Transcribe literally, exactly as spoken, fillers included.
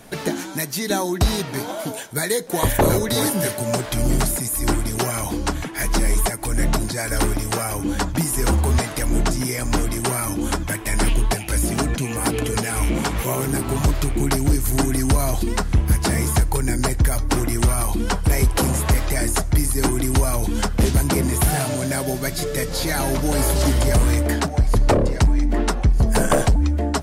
Najira ulibe vale kwa ulibe kumutunyu sisi uli wao haja isako na tunjala uli wao bize ukomenta mutie uli wao batana kutempa si utuma up to now waona kumutu kuli wivu uli wao haja isako na makeup uli wao liking status bize uli wao bebangene samu nabo bachita chao boys kutia weka